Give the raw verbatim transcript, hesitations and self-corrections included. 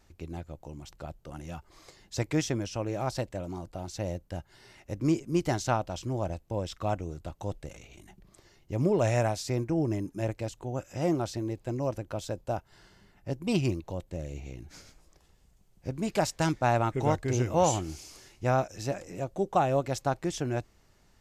näkökulmasta katsoen. Ja se kysymys oli asetelmaltaan se, että, että mi, miten saataisiin nuoret pois kaduilta koteihin. Ja mulle heräsi siinä duunin merkeissä, kun hengasin niiden nuorten kanssa, että, että mihin koteihin? Että mikäs tämän päivän Hyvä koti kysymys. On? Ja, se, ja kukaan ei oikeastaan kysynyt, että